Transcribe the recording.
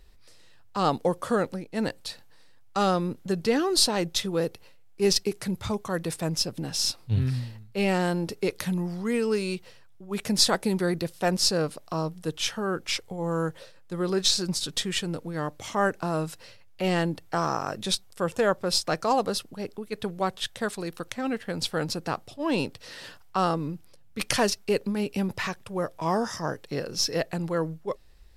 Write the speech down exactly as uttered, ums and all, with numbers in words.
um, or currently in it. Um, the downside to it is it can poke our defensiveness. Mm-hmm. And it can really, we can start getting very defensive of the church or the religious institution that we are a part of. And uh, just for therapists like all of us, we, we get to watch carefully for countertransference at that point, um, because it may impact where our heart is and where